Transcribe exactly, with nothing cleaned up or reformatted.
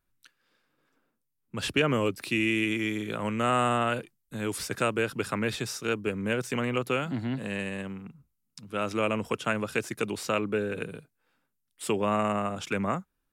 משפיע מאוד, כי העונה הופסקה בערך ב-חמישה עשר במרץ, אם אני לא טועה, ואז לא היה לנו חודשיים וחצי כדורסל בצורה שלמה.